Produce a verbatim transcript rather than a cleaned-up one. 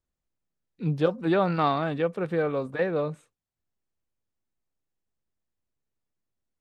Yo, yo no, eh, yo prefiero los dedos.